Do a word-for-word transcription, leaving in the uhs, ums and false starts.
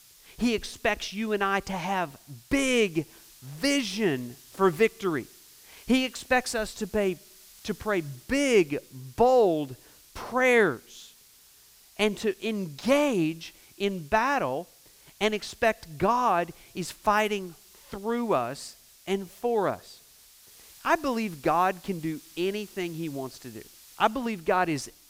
He expects you and I to have big vision for victory. He expects us to pay, to pray big, bold prayers and to engage in battle and expect God is fighting through us and for us. I believe God can do anything He wants to do. I believe God is